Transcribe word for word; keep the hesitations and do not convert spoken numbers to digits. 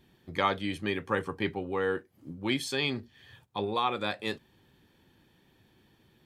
God used me to pray for people where we've seen a lot of that in